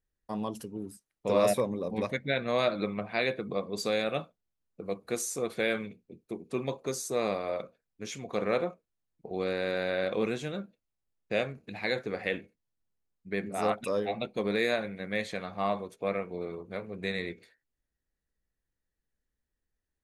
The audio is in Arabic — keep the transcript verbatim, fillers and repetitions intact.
عمال تبوظ، تبقى هو أسوأ من اللي هو قبلها. الفكرة إن هو لما الحاجة تبقى قصيرة، تبقى القصة فاهم، ط- طول ما القصة مش مكررة و اوريجينال، فاهم، الحاجة بتبقى حلوة. بيبقى بالظبط عندك أيوه. عندك قابلية إن ماشي أنا هقعد أتفرج و- فاهم، والدنيا دي.